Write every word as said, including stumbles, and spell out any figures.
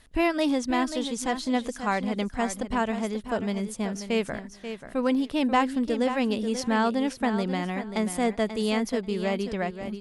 Apparently his master's reception of the card had impressed the powder-headed footman in Sam's favor, for when he came back from delivering it he smiled in a friendly manner and said that the answer would be ready directly.